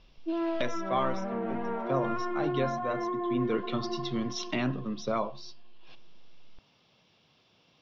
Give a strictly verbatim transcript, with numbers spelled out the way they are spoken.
As far as convicted felons, I guess that's between their constituents and themselves.